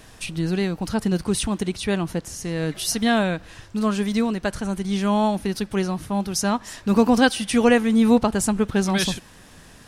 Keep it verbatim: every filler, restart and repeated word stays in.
Je suis désolée, au contraire, t'es notre caution intellectuelle en fait. C'est, euh, tu sais bien, euh, nous dans le jeu vidéo, on n'est pas très intelligents, on fait des trucs pour les enfants, tout ça. Donc au contraire, tu, tu relèves le niveau par ta simple présence. Je,